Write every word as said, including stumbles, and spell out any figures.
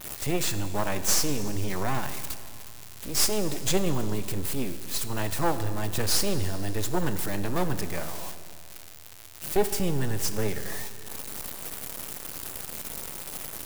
expectation of what I'd see when he arrived. He seemed genuinely confused when I told him I'd just seen him and his woman friend a moment ago. Fifteen minutes later,